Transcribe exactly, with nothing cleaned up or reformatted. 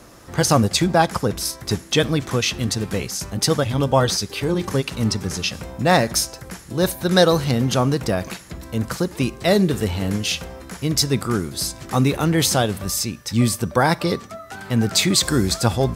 Press on the two back clips to gently push into the base until the handlebars securely click into position. Next, lift the metal hinge on the deck and clip the end of the hinge into the grooves on the underside of the seat. Use the bracket and the two screws to hold